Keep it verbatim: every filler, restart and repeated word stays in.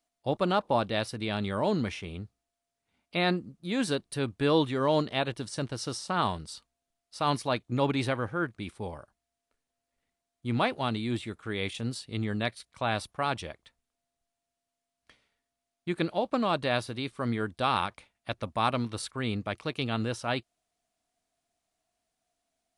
open up Audacity on your own machine, and use it to build your own additive synthesis sounds. Sounds like nobody's ever heard before. You might want to use your creations in your next class project. You can open Audacity from your dock at the bottom of the screen by clicking on this icon.